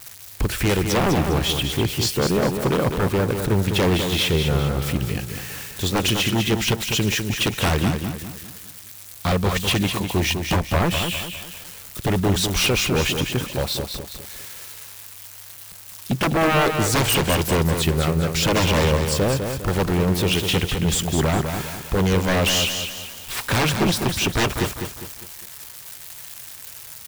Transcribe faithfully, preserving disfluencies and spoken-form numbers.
potwierdzali właściwie historię, o której opowiada, którą widziałeś dzisiaj na filmie. To znaczy ci ludzie przed czymś uciekali, albo chcieli kogoś dopaść, który był z przeszłości tych osób. I to było zawsze bardzo emocjonalne, przerażające, powodujące, że cierpnie skóra, ponieważ w każdym z tych przypadków